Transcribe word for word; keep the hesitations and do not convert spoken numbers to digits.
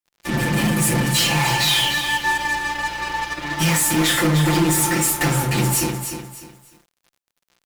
Ветер чаще, я слишком близко стала к тебе.